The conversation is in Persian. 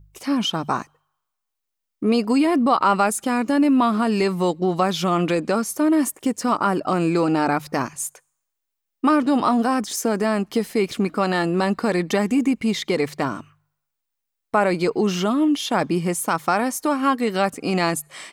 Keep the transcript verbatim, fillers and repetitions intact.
تر شود. میگوید با عوض کردن محل وقوع و ژانر داستان است که تا الان لو نرفته است. مردم آنقدر ساده‌اند که فکر می‌کنند من کار جدیدی پیش گرفتم. برای او ژانر شبیه سفر است و حقیقت این است